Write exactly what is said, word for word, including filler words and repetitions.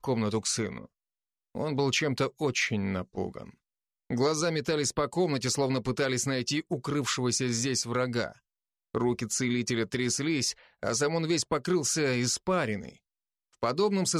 комнату к сыну. Он был чем-то очень напуган. Глаза метались по комнате, словно пытались найти укрывшегося здесь врага. Руки целителя тряслись, а сам он весь покрылся испариной. В подобном состоянии